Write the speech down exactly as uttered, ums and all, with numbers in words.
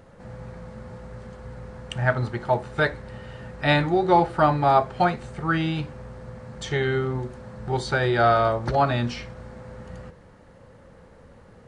It happens to be called thick. And we'll go from uh, zero point three to, we'll say, uh, one inch.